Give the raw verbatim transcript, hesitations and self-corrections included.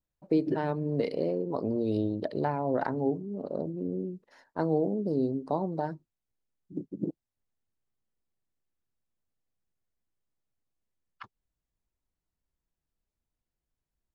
Happy time để mọi người giải lao rồi ăn uống ở, ăn uống thì có không ta?